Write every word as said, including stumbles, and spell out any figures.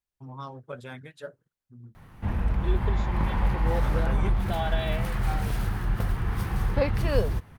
वहाँ ऊपर जाएंगे जब। बिल्कुल सुनने में तो बहुत ज़्यादा बताइए। मज़ा आ रहा है। फिर